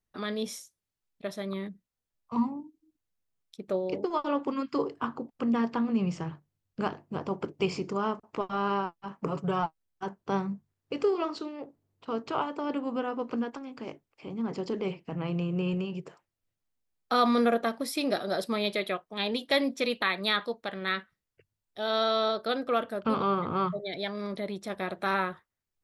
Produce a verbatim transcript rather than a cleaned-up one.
manis rasanya. Oh, gitu. Itu walaupun untuk aku pendatang nih misal, nggak nggak tahu petis itu apa, baru datang, itu langsung cocok atau ada beberapa pendatang yang kayak kayaknya nggak cocok deh karena ini ini ini gitu. Uh, menurut aku sih nggak nggak semuanya cocok. Nah ini kan ceritanya aku pernah uh, kan keluargaku uh, uh, uh. banyak yang dari Jakarta.